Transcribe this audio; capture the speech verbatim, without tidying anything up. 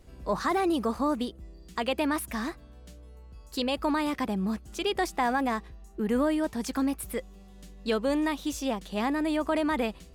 お肌にご褒美あげてますか？きめ細やかでもっちりとした泡が潤いを閉じ込めつつ、余分な皮脂や毛穴の汚れまで